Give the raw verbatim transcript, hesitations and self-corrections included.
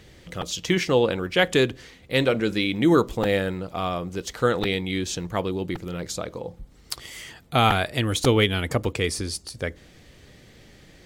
constitutional and rejected, and under the newer plan um, that's currently in use and probably will be for the next cycle. Uh, and we're still waiting on a couple cases to that.